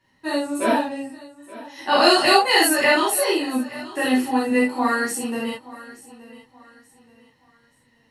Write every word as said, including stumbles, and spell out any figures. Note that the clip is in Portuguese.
Você sabe. Eu, eu, eu mesmo, eu não sei o telefone de cor assim da minha